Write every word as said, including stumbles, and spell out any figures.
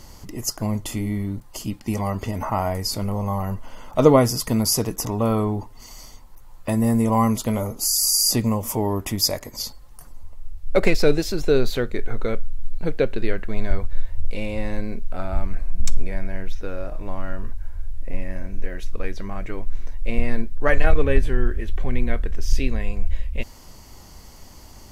it's going to keep the alarm pin high, so no alarm. Otherwise it's going to set it to low, and then the alarm's going to signal for two seconds. Okay, so this is the circuit hook up, hooked up to the Arduino, and um, again there's the alarm and there's the laser module, and right now the laser is pointing up at the ceiling. And